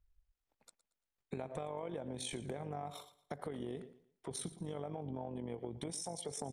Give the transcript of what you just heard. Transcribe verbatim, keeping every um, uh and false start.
La parole est à Monsieur Bernard Accoyer, pour soutenir l'amendement numéro deux cent soixante.